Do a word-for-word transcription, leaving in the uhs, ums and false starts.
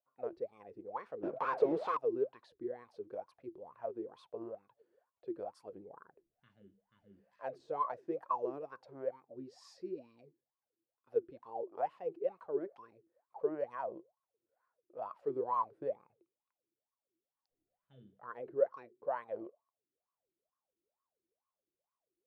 not taking anything away from them, but it's also the lived experience of God's people and how they respond to God's living word. Mm-hmm. Mm-hmm. And so I think a lot of the time we see the people, I think incorrectly, crying out uh, for the wrong thing. Mm. Or incorrectly crying out